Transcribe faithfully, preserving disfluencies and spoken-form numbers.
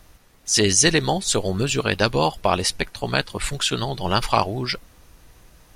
Ces éléments seront mesurés d'abord par les spectromètres fonctionnant dans l'infrarouge.